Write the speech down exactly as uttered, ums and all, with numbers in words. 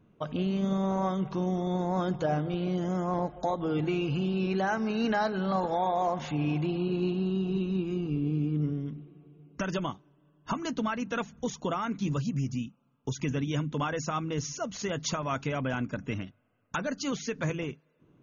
وإن كنت من قبله لمن الغافلين। तर्जमा, हमने तुम्हारी तरफ उस कुरान की वही भेजी, उसके जरिए हम तुम्हारे सामने सबसे अच्छा वाकया बयान करते हैं, अगरचे उससे पहले